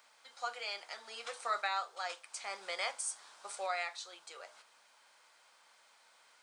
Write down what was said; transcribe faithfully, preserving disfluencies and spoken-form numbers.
plug it in and leave it for about like ten minutes before I actually do it.